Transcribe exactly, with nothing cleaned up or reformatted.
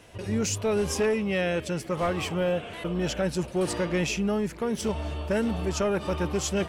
Już tradycyjnie częstowaliśmy mieszkańców Płocka gęsiną i w końcu ten wieczorek patriotyczny